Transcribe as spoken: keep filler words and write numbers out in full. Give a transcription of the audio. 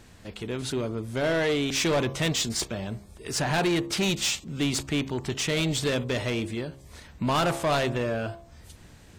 Executives who have a very short attention span. So how do you teach these people to change their behavior, modify their